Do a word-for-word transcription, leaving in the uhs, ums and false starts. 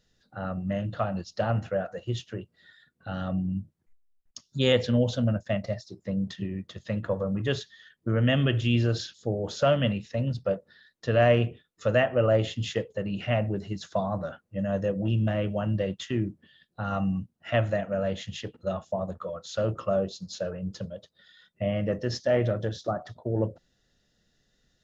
um, mankind has done throughout the history. Um, yeah, it's an awesome and a fantastic thing to to think of, and we just we remember Jesus for so many things, but today for that relationship that he had with his Father, you know, that we may one day too um, have that relationship with our Father God, so close and so intimate. And at this stage, I'd just like to call up